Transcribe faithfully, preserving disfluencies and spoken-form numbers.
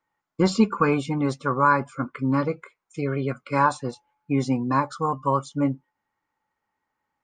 This equation is derived from kinetic theory of gases using Maxwell-Boltzmann